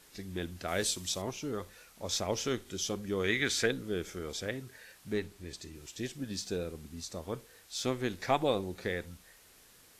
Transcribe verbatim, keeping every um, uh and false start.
mellem dig som sagsøger og sagsøgte, som jo ikke selv vil føre sagen, men hvis det er Justitsministeriet og ministeren, så vil kammeradvokaten